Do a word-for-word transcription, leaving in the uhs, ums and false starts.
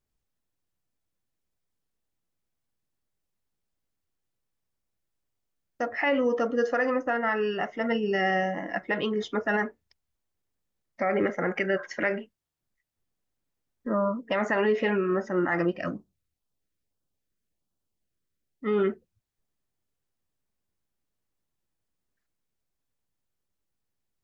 طب حلو. طب بتتفرجي مثلا على الافلام ال- افلام انجليش مثلا؟ تقعدي مثلا كده تتفرجي؟ اه يعني مثلا قولي فيلم مثلا عجبك قوي. امم.